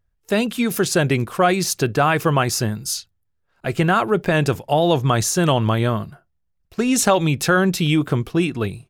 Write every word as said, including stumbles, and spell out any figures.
Thank you for sending Christ to die for my sins. I cannot repent of all of my sin on my own. Please help me turn to you completely